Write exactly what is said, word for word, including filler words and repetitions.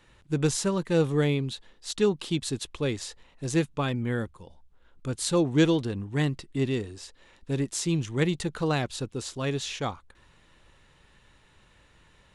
The Basilica of Reims still keeps its place as if by miracle, but so riddled and rent it is that it seems ready to collapse at the slightest shock.